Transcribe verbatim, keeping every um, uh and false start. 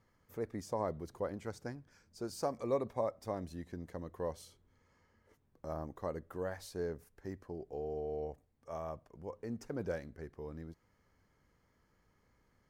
Flippy side was quite interesting. So some a lot of part times you can come across um, quite aggressive people or uh, what, intimidating people, and he was